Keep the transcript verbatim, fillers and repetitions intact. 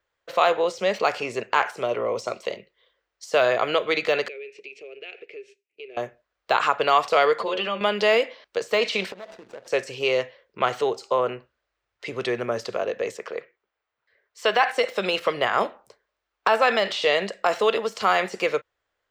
Will Smith like he's an axe murderer or something. So I'm not really going to go into detail on that because, you know, that happened after I recorded on Monday. But stay tuned for next week's episode to hear my thoughts on people doing the most about it, basically. So that's it for me from now. As I mentioned, I thought it was time to give a